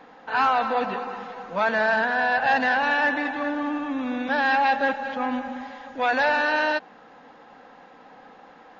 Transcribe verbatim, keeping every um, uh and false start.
أعبد ولا أنا عابد ما عبدتم ولا